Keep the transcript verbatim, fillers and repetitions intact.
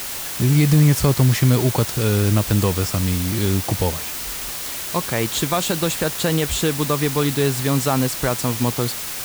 Jedynie co, to musimy układ napędowy sami kupować. Okej, okay. Czy wasze doświadczenie przy budowie bolidu jest związane z pracą w, motor,